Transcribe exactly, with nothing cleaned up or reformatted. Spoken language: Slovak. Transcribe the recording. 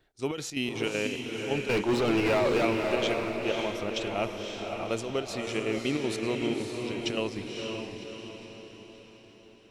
Zober si, že on to je kúzelník, ja, ja, ja, ja mám strašne rád, ale zober si, že minulú sezónu, že Chelsea